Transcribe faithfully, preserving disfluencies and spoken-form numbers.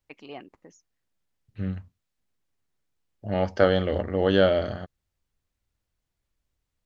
de clientes. Mm. No, está bien, lo, lo voy a,